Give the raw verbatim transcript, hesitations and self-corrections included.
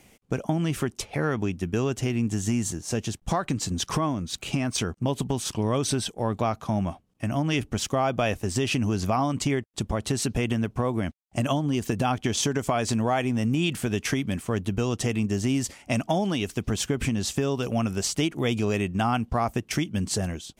but only for terribly debilitating diseases such as Parkinson's, Crohn's, cancer, multiple sclerosis, or glaucoma, and only if prescribed by a physician who has volunteered to participate in the program, and only if the doctor certifies in writing the need for the treatment for a debilitating disease, and only if the prescription is filled at one of the state-regulated nonprofit treatment centers.